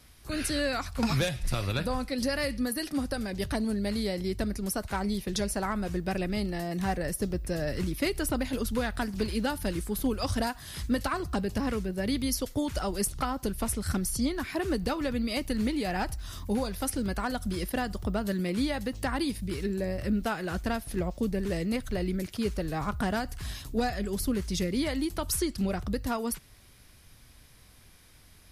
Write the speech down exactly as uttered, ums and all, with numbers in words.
كنت أحكم دونك الجرائد ما زلت مهتمة بقانون المالية اللي تمت المصادقة عليه في الجلسة العامة بالبرلمان نهار السبت اللي فات. الصباح الأسبوع قالت بالإضافة لفصول أخرى متعلقة بالتهرب الضريبي سقوط أو إسقاط الفصل خمسين حرم الدولة من مئات المليارات، وهو الفصل المتعلق بإفراد قبض المالية بالتعريف بإمضاء الأطراف في العقود الناقلة لملكية العقارات والأصول التجارية لتبسيط مراقبتها